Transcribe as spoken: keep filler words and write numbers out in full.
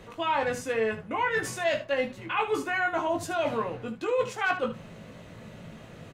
Reply that said, Norton said thank you. I was there in the hotel room. The dude tried to